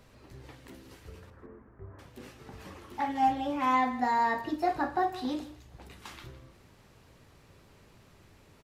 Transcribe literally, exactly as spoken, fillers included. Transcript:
And then we have the Pizza Pup-Pup cheese.